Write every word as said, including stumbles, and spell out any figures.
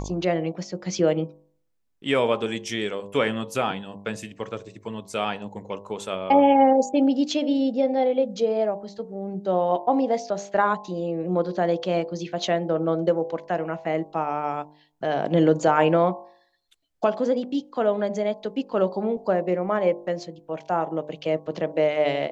in genere in queste occasioni? Io vado leggero. Tu hai uno zaino? Pensi di portarti tipo uno zaino con qualcosa? Eh, se mi dicevi di andare leggero a questo punto, o mi vesto a strati in modo tale che così facendo non devo portare una felpa eh, nello zaino. Qualcosa di piccolo, un zainetto piccolo, comunque bene o male penso di portarlo perché potrebbe